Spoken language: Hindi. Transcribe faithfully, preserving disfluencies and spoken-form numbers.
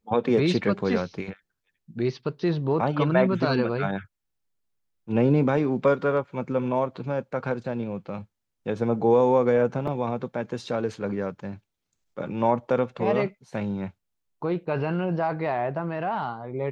बहुत ही बीस अच्छी ट्रिप हो पच्चीस जाती है। बीस पच्चीस हाँ, बहुत ये कम नहीं बता मैक्सिमम रहे भाई? बताया। नहीं नहीं भाई, ऊपर तरफ मतलब नॉर्थ में इतना खर्चा नहीं होता। जैसे मैं गोवा हुआ गया था ना, वहाँ तो पैंतीस चालीस लग जाते हैं। पर नॉर्थ तरफ यार थोड़ा एक सही है। कोई कजन जाके आया था मेरा,